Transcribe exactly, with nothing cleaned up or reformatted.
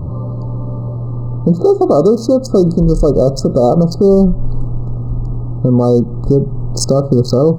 Don't you guys have other ships that you can just like exit the atmosphere and like get stuff yourself?